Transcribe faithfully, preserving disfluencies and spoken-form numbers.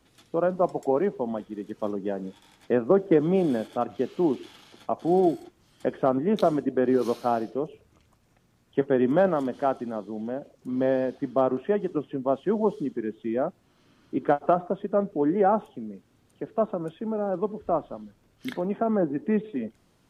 Τώρα είναι το αποκορύφωμα, κύριε Κεφαλογιάννη. Εδώ και μήνες αρκετούς, αφού εξαντλήσαμε την περίοδο χάριτος και περιμέναμε κάτι να δούμε, με την παρουσία και τον συμβασιούχο στην υπηρεσία, η κατάσταση ήταν πολύ άσχημη και φτάσαμε σήμερα εδώ που φτάσαμε. Λοιπόν, είχαμε ζητήσει